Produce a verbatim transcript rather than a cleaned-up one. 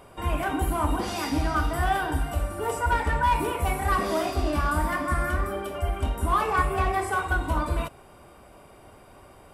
เดี๋ยวคุณพ่อคุณแม่พี่น้องเด้อคือสมัครแม่ที่เป็นร้านก๋วยเตี๋ยวนะคะขออย่างเดียวจะซองบางของ